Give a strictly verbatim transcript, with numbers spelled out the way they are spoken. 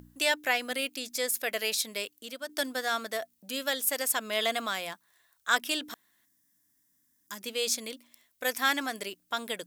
India primary teachers ഫെഡറേഷന്റെ ഇരുപത്തൊൻപതാമത് ദ്വിവത്സര സമ്മേളനമായ അഖിൽ ഭാരത് അധിവേശനിൽ പ്രധാനമന്ത്രി പങ്കെടുക്കും.